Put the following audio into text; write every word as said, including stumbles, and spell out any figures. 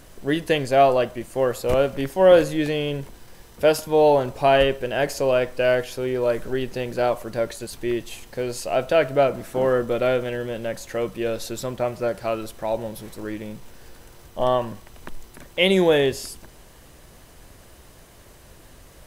read things out like before. So before I was using Festival and Pipe and Xselect to actually like read things out for text-to-speech, because I've talked about it before, but I have intermittent exotropia, so sometimes that causes problems with the reading. Um, anyways,